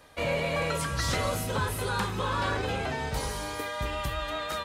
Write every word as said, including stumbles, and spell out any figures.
Чувства словами.